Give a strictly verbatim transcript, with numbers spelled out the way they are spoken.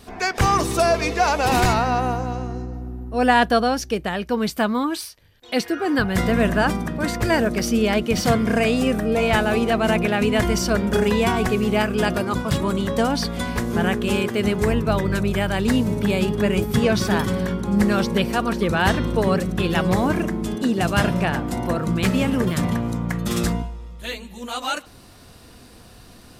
De por sevillana. Hola a todos, ¿qué tal? ¿Cómo estamos? Estupendamente, ¿verdad? Pues claro que sí, hay que sonreírle a la vida para que la vida te sonría, hay que mirarla con ojos bonitos para que te devuelva una mirada limpia y preciosa. Nos dejamos llevar por el amor y la barca, por Media Luna. Tengo una barca.